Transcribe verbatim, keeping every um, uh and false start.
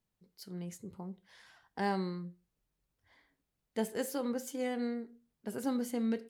zum nächsten Punkt. Ähm, das ist so ein bisschen, das ist so ein bisschen mit